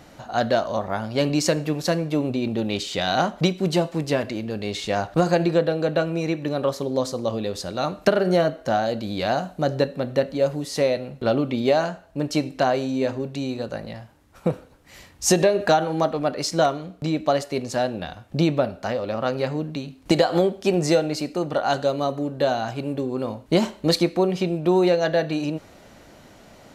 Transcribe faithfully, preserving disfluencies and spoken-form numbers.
Ada orang yang disanjung-sanjung di Indonesia, dipuja-puja di Indonesia, bahkan digadang-gadang mirip dengan Rasulullah shallallahu alaihi wasallam. Ternyata dia madad-madad ya Husain, lalu dia mencintai Yahudi katanya. Sedangkan umat-umat Islam di Palestina sana dibantai oleh orang Yahudi. Tidak mungkin Zionis itu beragama Buddha, Hindu, no. Ya, meskipun Hindu yang ada di